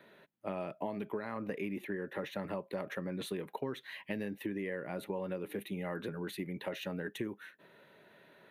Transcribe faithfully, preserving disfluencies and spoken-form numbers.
Uh, on the ground, the eighty-three-yard touchdown helped out tremendously, of course, and then through the air as well, another fifteen yards and a receiving touchdown there too.